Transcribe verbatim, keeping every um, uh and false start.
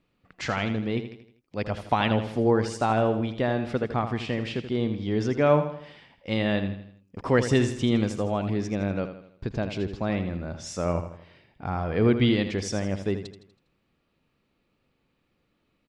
trying to make like a Final Four style weekend for the conference championship game years ago. And of course, his team is the one who's going to end up potentially playing in this. So uh, it would be interesting if they